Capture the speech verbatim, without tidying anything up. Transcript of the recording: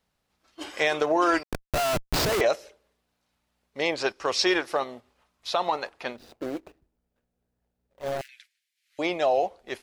And the word uh, saith means it proceeded from someone that can speak. And we know, if